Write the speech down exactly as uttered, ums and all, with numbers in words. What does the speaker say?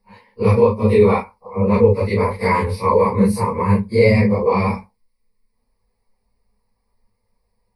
ระบบปฏิบัติระบบปฏิบัติการเขาอะมันสามารถแยกแบบว่า